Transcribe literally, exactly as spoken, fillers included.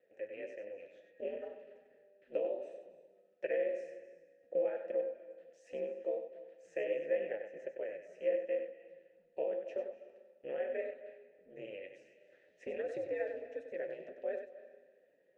de diez segundos. uno, dos, tres, cuatro, cinco, seis, venga, si se puede. siete, ocho, nueve, diez. Si no sintieras mucho estiramiento, puedes